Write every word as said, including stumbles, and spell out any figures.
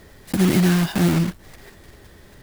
for them in our home.